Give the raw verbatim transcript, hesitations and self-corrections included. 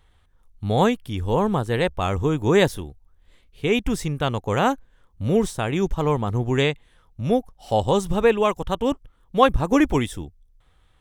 মই কিহৰ মাজেৰে পাৰ হৈ গৈ আছো সেইটো চিন্তা নকৰা মোৰ চাৰিওফালৰ মানুহবোৰে মোক সহজভাৱে লোৱাৰ কথাটোত মই ভাগৰি পৰিছোঁ।